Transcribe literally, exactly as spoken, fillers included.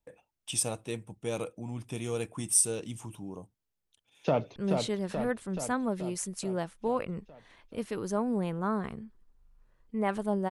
ci sarà tempo per un ulteriore quiz in futuro. Certo, We certo, should have certo, heard from certo, some of you certo, since you certo, left certo, Boyton, certo. if it was only in line. Nevertheless,